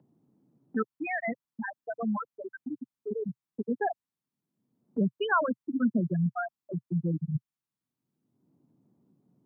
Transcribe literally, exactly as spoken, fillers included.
Your parents have several more children to do this. So see how it's identified as the baby.